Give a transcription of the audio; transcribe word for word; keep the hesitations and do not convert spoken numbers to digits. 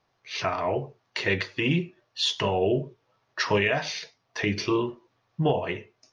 llaw, cegddu, stow, troell, teitl, moi.